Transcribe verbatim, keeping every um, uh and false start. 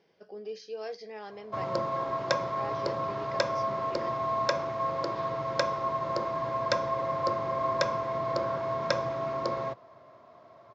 La condició és generalment benigna i l'hemorràgia clínicament significativa.